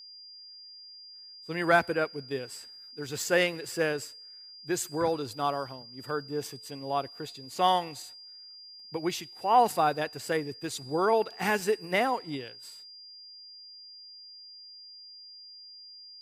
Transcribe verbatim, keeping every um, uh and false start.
So let me wrap it up with this. There's a saying that says, this world is not our home. You've heard this. It's in a lot of Christian songs. But we should qualify that to say that this world as it now is